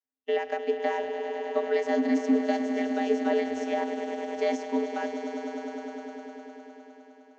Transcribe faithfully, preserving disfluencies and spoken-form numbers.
La capital, com les altres ciutats del País Valencià, ja és compacta.